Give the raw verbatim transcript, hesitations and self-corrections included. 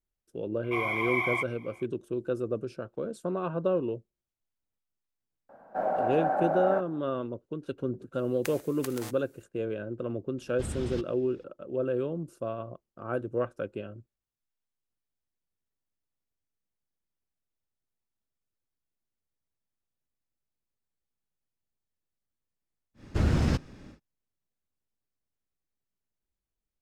والله يعني يوم كذا هيبقى فيه دكتور كذا ده بيشرح كويس فانا هحضر له. غير كده ما ما كنت كنت كان الموضوع كله بالنسبه لك اختياري، يعني انت لما كنتش عايز تنزل اول ولا يوم فعادي براحتك يعني.